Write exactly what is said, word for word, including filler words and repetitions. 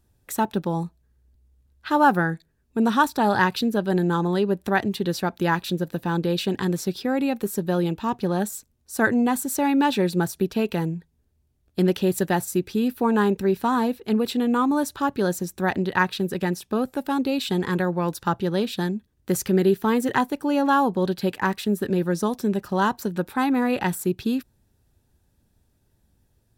acceptable. However, when the hostile actions of an anomaly would threaten to disrupt the actions of the Foundation and the security of the civilian populace, certain necessary measures must be taken. In the case of S C P forty-nine thirty-five, in which an anomalous populace has threatened actions against both the Foundation and our world's population, this committee finds it ethically allowable to take actions that may result in the collapse of the primary S C P